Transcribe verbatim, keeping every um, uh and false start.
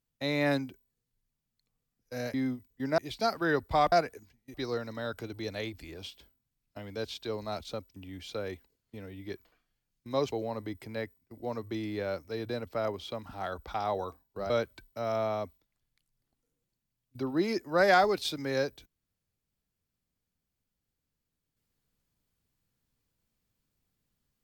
and uh, you you're not. It's not very popular in America to be an atheist. I mean, that's still not something you say. You know, you get most people want to be connect, want to be. Uh, they identify with some higher power, right? But uh, the re, Ray, I would submit.